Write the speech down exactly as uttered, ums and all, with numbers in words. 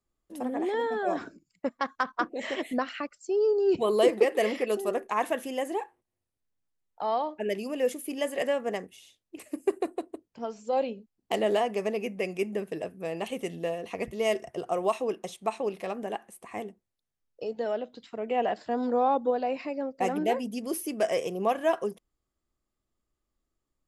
اتفرج على حاجه لا تانية. ضحكتيني. والله بجد انا ممكن لو اتفرجت، عارفه الفيل الازرق، اه انا اليوم اللي بشوف فيه الازرق ده ما بنامش. تهزري. انا لا، جبانه جدا جدا في الأف- من ناحيه ال- الحاجات اللي هي الارواح والاشباح والكلام ده، لا استحاله. ايه ده؟ ولا بتتفرجي على افلام رعب ولا اي حاجه من الكلام ده؟ اجنبي دي بصي بقى، يعني مره قلت